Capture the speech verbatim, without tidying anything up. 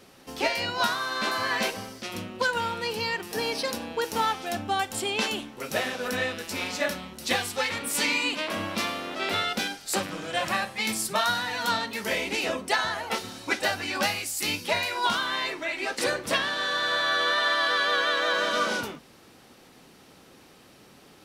K Y, we're only here to please you with our repartee. We'll never ever tease you, just wait and see. So put a happy smile on your radio dial with W A C K Y Radio Toontown.